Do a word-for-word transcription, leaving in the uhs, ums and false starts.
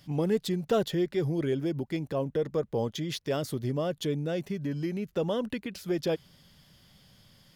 મને ચિંતા છે કે હું રેલવે બુકિંગ કાઉન્ટર પર પહોંચીશ ત્યાં સુધીમાં ચેન્નઈથી દિલ્હીની તમામ ટિકિટ્સ વેચાઈ